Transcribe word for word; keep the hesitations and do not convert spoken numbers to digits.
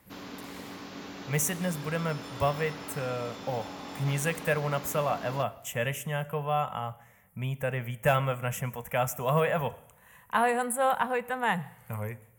My si dnes budeme bavit o knize, kterou napsala Eva Čerešňáková a my ji tady vítáme v našem podcastu. Ahoj Evo. Ahoj Honzo, ahoj Tome. Ahoj.